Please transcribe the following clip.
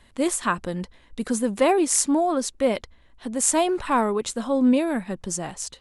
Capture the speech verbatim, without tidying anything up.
This happened because the very smallest bit had the same power which the whole mirror had possessed.